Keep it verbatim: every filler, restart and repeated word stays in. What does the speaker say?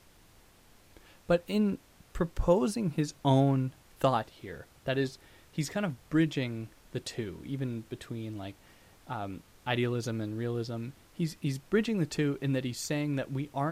But in proposing his own thought here, that is, he's kind of bridging the two, even between like um, idealism and realism. He's he's bridging the two in that he's saying that we aren't